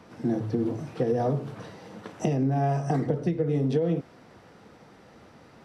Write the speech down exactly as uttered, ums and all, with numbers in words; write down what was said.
you know, to carry out. And uh, I'm particularly enjoying